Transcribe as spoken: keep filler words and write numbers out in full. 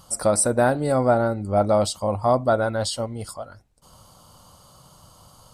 از کاسه در میآورند و لاشخورها بدنش را میخورند.